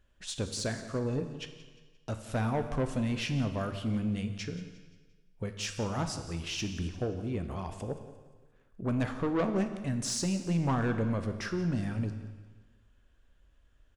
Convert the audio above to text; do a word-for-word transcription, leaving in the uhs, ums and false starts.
of sacrilege, a foul profanation of our human nature, which for us at least should be holy and awful, when the heroic and saintly martyrdom of a true man is